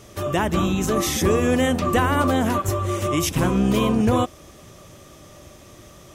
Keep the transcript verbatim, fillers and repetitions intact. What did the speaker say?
Da diese schöne Dame hat, ich kann ihn nur